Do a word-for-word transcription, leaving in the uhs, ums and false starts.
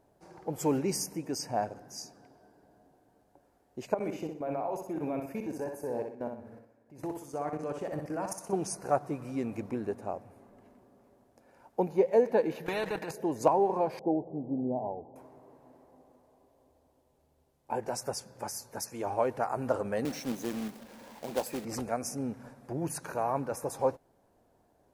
und so listiges Herz. Ich kann mich in meiner Ausbildung an viele Sätze erinnern, die sozusagen solche Entlastungsstrategien gebildet haben. Und je älter ich werde, desto saurer stoßen sie mir auf. All das, das was, dass wir heute andere Menschen sind und dass wir diesen ganzen Bußkram, dass das heute